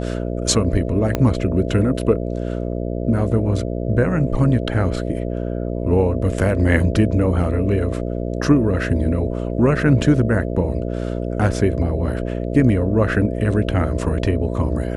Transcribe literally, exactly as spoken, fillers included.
Some people like mustard with turnips, but now there was Baron Poniatowski. Lord, but that man did know how to live. True Russian, you know, Russian to the backbone. I say to my wife, give me a Russian every time for a table comrade.